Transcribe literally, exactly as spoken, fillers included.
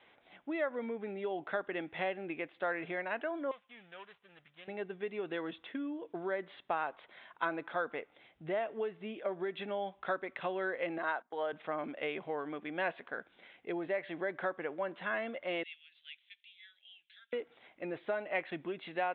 We are removing the old carpet and padding to get started here, and I don't know if you noticed in the beginning of the video there was two red spots on the carpet. That was the original carpet color and not blood from a horror movie massacre. It was actually red carpet at one time, and it was like fifty year old carpet, and the sun actually bleached it out